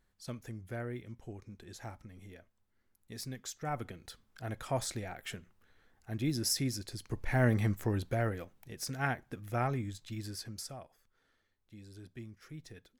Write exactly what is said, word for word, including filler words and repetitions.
Something very important is happening here. It's an extravagant and a costly action, and Jesus sees it as preparing him for his burial. It's an act that values Jesus himself. Jesus is being treated